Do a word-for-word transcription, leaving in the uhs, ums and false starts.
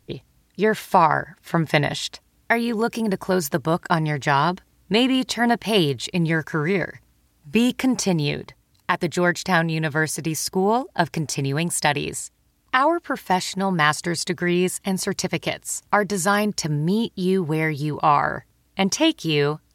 You're far from finished. Are you looking to close the book on your job? Maybe turn a page in your career? Be continued at the Georgetown University School of Continuing Studies. Our professional master's degrees and certificates are designed to meet you where you are and take you